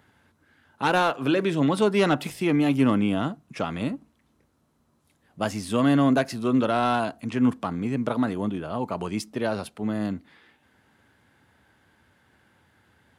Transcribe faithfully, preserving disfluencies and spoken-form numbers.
Άρα βλέπεις όμως ότι αναπτύχθηκε μια κοινωνία, τσάμε, βασιζόμενο, εντάξει, τότε τώρα είναι νουρπαμί, δεν πραγματικό του είδα, ο Καποδίστριας, ας πούμε,